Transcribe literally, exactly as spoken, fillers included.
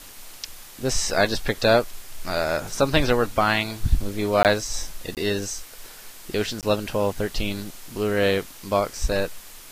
this I just picked up. Uh, some things are worth buying movie-wise. It is the Ocean's eleven, twelve, thirteen Blu-ray box set.